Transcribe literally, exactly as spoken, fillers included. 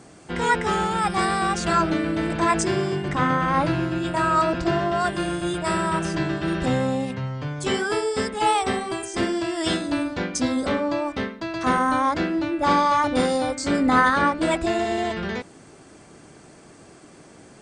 かからしゃうたちかいなを取り出して充電スイッチをハンダでつなげて